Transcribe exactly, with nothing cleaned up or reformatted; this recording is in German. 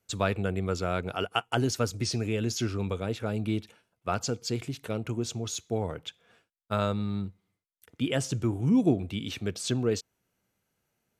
Zweiten, an dem wir sagen, alles, was ein bisschen realistischer im Bereich reingeht, war tatsächlich Gran Turismo Sport. Ähm, die erste Berührung, die ich mit Simracing